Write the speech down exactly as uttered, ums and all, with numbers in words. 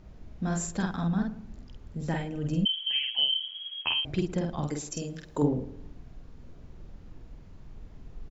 Master Ahmad Zainuddin, Peter Augustine Go.